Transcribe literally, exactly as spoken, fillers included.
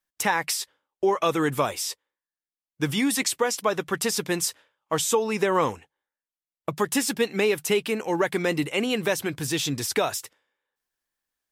tax, or other advice. The views expressed by the participants are solely their own. A participant may have taken or recommended any investment position discussed,